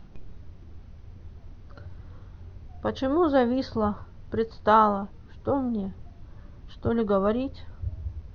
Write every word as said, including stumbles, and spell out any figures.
Почему зависла, предстала? Что мне, что ли, говорить?